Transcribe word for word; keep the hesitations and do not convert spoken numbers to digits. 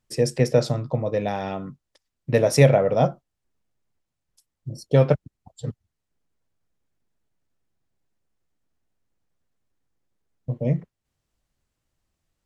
Decías que estas son como de la, de la sierra, ¿verdad? ¿Qué otra? Ok.